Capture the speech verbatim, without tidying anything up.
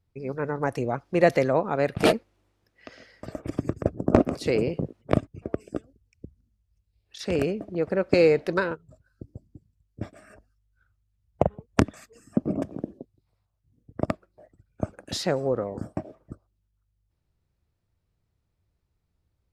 Y una normativa. Míratelo, a ver qué. Sí, sí, yo creo que tema. Seguro.